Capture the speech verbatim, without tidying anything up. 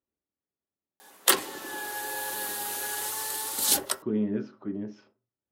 Conheço, conheço.